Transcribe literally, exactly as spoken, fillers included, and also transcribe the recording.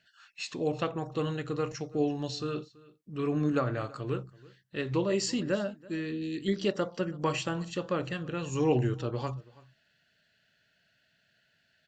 İşte ortak noktanın ne kadar çok olması durumuyla alakalı. E, dolayısıyla e, ilk etapta bir başlangıç yaparken biraz zor oluyor tabii. Hak-